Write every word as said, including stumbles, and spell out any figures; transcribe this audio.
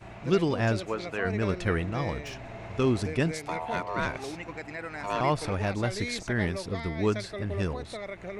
Little as was their military knowledge, those against them had less. They also had less experience of the woods and hills.